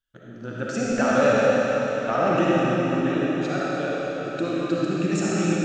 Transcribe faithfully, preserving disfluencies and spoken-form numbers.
ل لابسين تعبان، تعبان جدًا، و ومش عارف أنتم أنتم أنتم واخدين كده ساعتين.